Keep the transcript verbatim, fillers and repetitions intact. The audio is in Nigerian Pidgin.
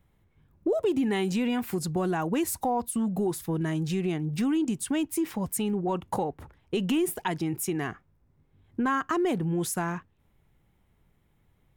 who be di nigerian footballer wey score two goals for nigeria during di twenty fourteen world cup against argentina? na ahmed musa.